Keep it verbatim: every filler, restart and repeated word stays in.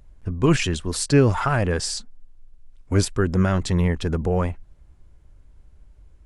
"The bushes will still hide us," whispered the mountaineer to the boy.